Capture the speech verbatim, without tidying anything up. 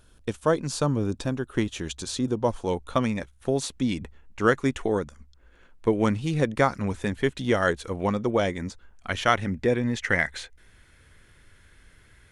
It frightened some of the tender creatures to see the buffalo coming at full speed directly toward them, but when he had gotten within fifty yards of one of the wagons, I shot him dead in his tracks.